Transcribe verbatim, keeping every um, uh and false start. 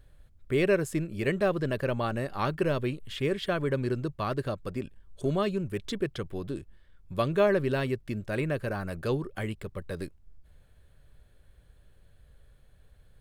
பேரரசின் இரண்டாவது நகரமான ஆக்ராவை ஷேர் ஷாவிடமிருந்து பாதுகாப்பதில் ஹுமாயூன் வெற்றி பெற்றபோது, வங்காள விலாயத்தின் தலைநகரான கவுர் அழிக்கப்பட்டது.